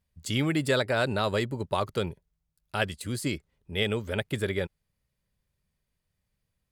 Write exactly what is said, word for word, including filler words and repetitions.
జీమిడి జలగ నా వైపుకు పాకుతోంది. అది చూసి నేను వెనక్కి జరిగాను.